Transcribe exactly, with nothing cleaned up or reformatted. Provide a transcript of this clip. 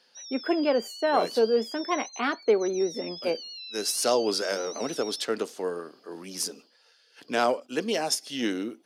you couldn't get a cell. Right. So there was some kind of app they were using. It, the cell was, uh, I wonder if that was turned off for a reason. Now, let me ask you,